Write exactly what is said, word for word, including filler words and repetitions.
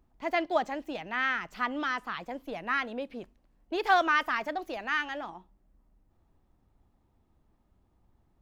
ถ้าฉันกลัวฉันเสียหน้าฉันมาสายฉันเสียหน้านี้ไม่ผิดนี่เธอมาสายฉันต้องเสียหน้างั้นเหรอ